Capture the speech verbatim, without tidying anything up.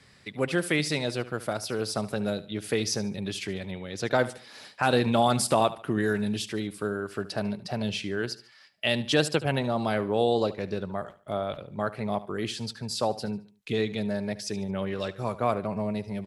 what you're facing as a professor is something that you face in industry anyways. Like I've had a nonstop career in industry for, for ten, ten-ish years. And just depending on my role, like I did a mar uh, marketing operations consultant gig. And then next thing you know, you're like, oh God, I don't know anything